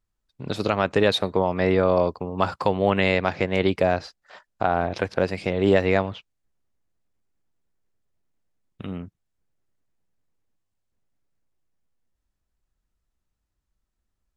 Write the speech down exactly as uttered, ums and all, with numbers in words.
Las otras materias son como medio, como más comunes, más genéricas al resto de las ingenierías, digamos. Mm,